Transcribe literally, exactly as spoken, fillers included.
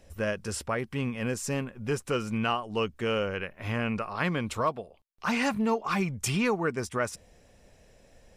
that despite being innocent, this does not look good, and I'm in trouble. I have no idea where this dress